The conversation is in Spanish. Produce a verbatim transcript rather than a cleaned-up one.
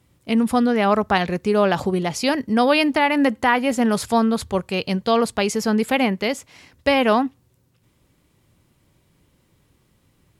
en un fondo de ahorro para el retiro o la jubilación. No voy a entrar en detalles en los fondos porque en todos los países son diferentes, pero